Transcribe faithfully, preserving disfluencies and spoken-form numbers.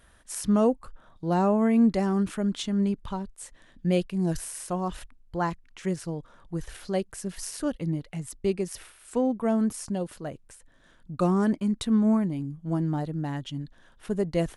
Smoke lowering down from chimney pots, making a soft black drizzle with flakes of soot in it as big as full-grown snowflakes. Gone into mourning, one might imagine, for the death